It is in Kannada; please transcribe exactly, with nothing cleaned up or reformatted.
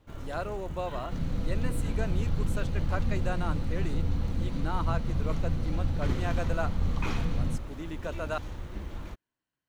ಯಾರೋ ಒಬ್ಬವ ಎನ್ ಎಸ್ ಈಗ ನೀರ್ ಕುಡ್ಸಷ್ಟು ಠಕ್ಕ ಇದಾನ ಅಂತೇಳಿ ಈಗ ನಾ ಹಾಕಿದ್ ರೊಕ್ಕದ ಕಿಮ್ಮತ್ ಕಡಿಮೆ ಆಗದಲ್ಲ, ಮನ್ಸ್ ಕುದಿಲಿಕ್ಕತ್ತದ.